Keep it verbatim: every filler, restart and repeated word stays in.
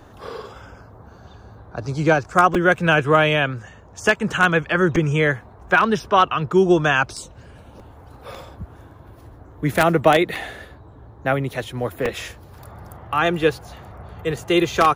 I think you guys probably recognize where I am. Second time I've ever been here. Found this spot on Google Maps. We found a bite. Now we need to catch some more fish. I am just in a state of shock.